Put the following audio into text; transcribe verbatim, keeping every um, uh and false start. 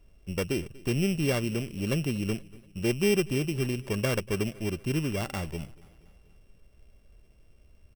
என்பது தென்னிந்தியாவிலும் இலங்கையிலும் வெவ்வேறு தேதிகளில் கொண்டாடப்படும் ஒரு திருவிழா ஆகும்.